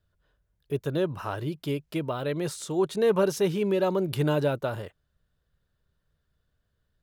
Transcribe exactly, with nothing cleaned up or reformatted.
इतने भारी केक के बारे में सोचने भर से ही मेरा मन घिना जाता है।